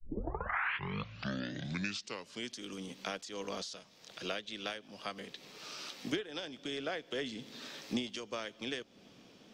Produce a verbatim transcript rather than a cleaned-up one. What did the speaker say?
Minister fún ètò ìròyìn àti ọ̀rọ̀ àṣà Alhaji Lai Mohammed. Ìbéèrè náà ni pé láìpẹ́ yìí ní ìjọba ìpínlẹ̀